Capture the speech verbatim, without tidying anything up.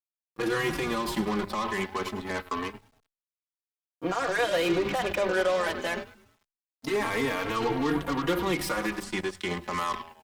Is there anything else you want to talk or any questions you have for me? Not really. We kind of covered it all right there. Yeah, yeah. No, we're we're definitely excited to see this game come out.